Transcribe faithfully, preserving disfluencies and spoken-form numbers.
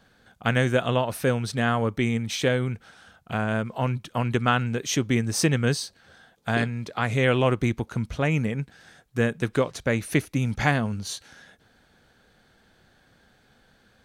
I know that a lot of films now are being shown um, on on demand that should be in the cinemas, and yeah. I hear a lot of people complaining that they've got to pay fifteen pounds.